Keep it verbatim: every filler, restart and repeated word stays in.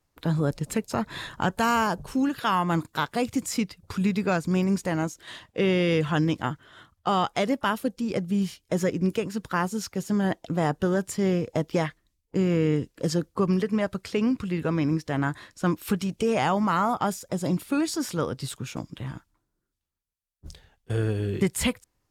der hedder Detektor, og der kuglegraver man rigtig tit politikers, meningsdanners øh, holdninger. Og er det bare fordi, at vi altså i den gængse presse skal simpelthen være bedre til at ja, øh, altså gå dem lidt mere på klingen, politikere og meningsdannere, som, fordi det er jo meget også altså en følelsesladet diskussion, det her. Øh... Detekt